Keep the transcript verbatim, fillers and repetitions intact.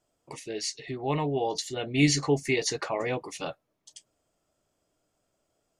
choreographers who won awards for their musical theatre choreographer.